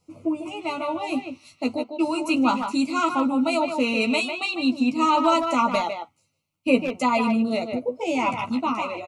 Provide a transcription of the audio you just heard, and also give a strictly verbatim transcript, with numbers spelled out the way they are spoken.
คุยให้แล้วนะเว้ยแต่กูดูจริงๆว่ะทีท่าเขาดูไม่โอเคไม่ไม่มีทีท่าว่าจะแบบเห็นใจมึงเลยกูก็พยายามอธิบายไป